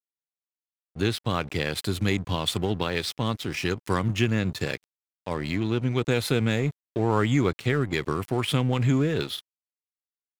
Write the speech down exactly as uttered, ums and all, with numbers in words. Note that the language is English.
This podcast is made possible by a sponsorship from Genentech. Are you living with S M A, or are you a caregiver for someone who is?